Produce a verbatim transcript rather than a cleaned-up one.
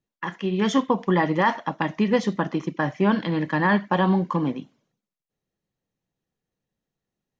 Adquirió su popularidad a partir de su participación en el canal Paramount Comedy.